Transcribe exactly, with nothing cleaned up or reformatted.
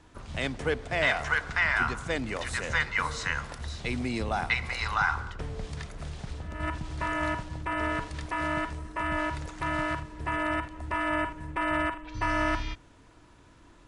And prepare, and prepare to defend yourselves. To defend yourselves. A meal out. A meal out.